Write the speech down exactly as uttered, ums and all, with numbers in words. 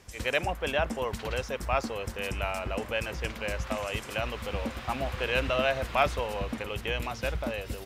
Que queremos pelear por, por ese paso, este, la, la U P N siempre ha estado ahí peleando, pero estamos queriendo dar ese paso que los lleve más cerca de, de